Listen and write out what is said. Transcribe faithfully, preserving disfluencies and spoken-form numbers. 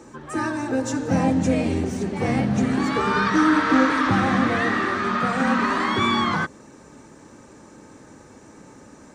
Tell me about your bad dreams, your bad dreams, baby.